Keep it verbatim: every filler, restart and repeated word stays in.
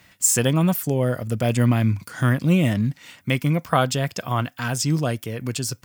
sitting on the floor of the bedroom I'm currently in, making a project on As You Like It, which is a